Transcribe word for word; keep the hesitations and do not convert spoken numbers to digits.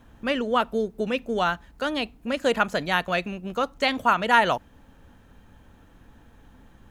ไม่รู้อ่ะกูกูไม่กลัวก็ไงไม่เคยทำสัญญากันไว้มึงก็แจ้งความไม่ได้หรอก